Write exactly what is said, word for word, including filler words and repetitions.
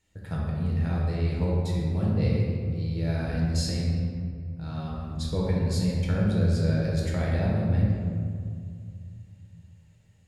their company and how they hope to one day be uh, in the same um, spoken in the same terms as uh, as Tridel and Mencken.